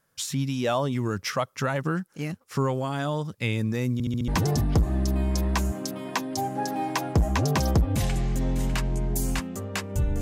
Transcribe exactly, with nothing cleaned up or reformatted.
C D L. You were a truck driver yeah. for a while, and then you...